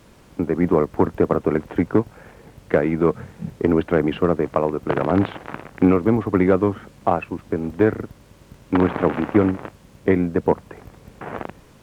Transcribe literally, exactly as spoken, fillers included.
debido al fuerte aparato eléctrico caído en nuestra emisora de Palau de Plegamans, nos vemos obligados a suspender nuestra audición El Deporte.